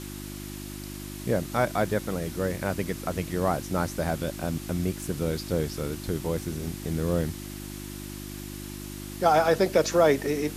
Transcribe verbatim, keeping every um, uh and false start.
Yeah, I, I definitely agree, and I think it's I think you're right. It's nice to have a, a, a mix of those two, so the two voices in, in the room. Yeah, I, I think that's right. It,